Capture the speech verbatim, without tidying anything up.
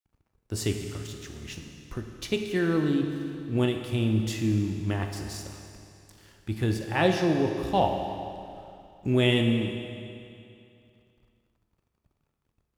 the safety car situation, particularly when it came to Max's stuff. Because as you'll recall, when